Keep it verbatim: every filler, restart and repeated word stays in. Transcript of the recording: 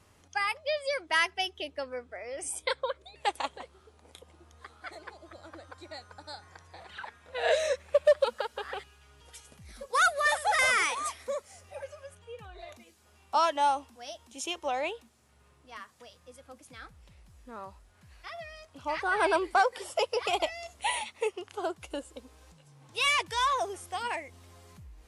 Practice your back bend kickover first. What are you doing? I don't want to get up. What was that? There was a mosquito in my face. Oh no. Wait. Do you see it blurry? Yeah. Wait. Is it focused now? No. Catherine, Hold Catherine. on. I'm focusing it. I'm focusing. Yeah. Go. Start.